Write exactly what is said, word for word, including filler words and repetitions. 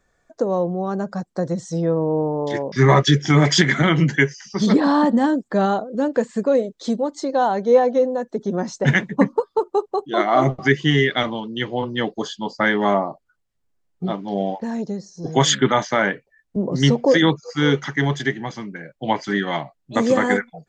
とは思わなかったですよ。実は、実は違うんです。いやー、なんか、なんかすごい気持ちが上げ上げになってきましたよ。いやー、ぜひ、あの、日本にお越しの際は、あの、ないです。お越しください。三つ四つ掛け持ちできますんで、お祭りは、夏だけでも。